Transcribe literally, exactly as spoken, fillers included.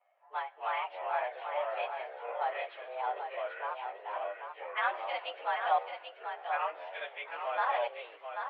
My, my actual intention is virtual reality. And I'm just going to mix myself, going to mix myself. I'm just going to mix myself.